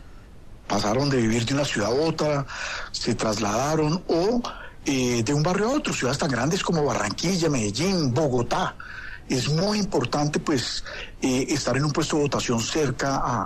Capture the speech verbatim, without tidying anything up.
pasaron de vivir de una ciudad a otra, se trasladaron, o eh, de un barrio a otro, ciudades tan grandes como Barranquilla, Medellín, Bogotá. Es muy importante pues eh, estar en un puesto de votación cerca a